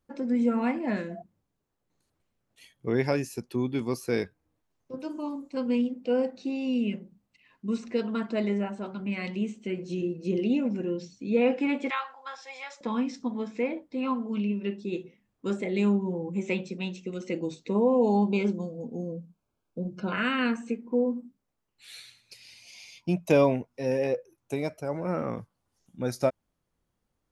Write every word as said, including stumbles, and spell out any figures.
Tudo jóia? Oi, Raíssa, tudo e você? Tudo bom também. Estou aqui buscando uma atualização na minha lista de, de livros e aí eu queria tirar algumas sugestões com você. Tem algum livro que você leu recentemente que você gostou, ou mesmo um, um, um clássico? Então, é, tem até uma, uma história.